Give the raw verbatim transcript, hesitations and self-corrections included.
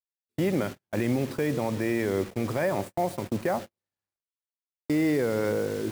films, à les montrer dans des euh, congrès, en France en tout cas. Et euh,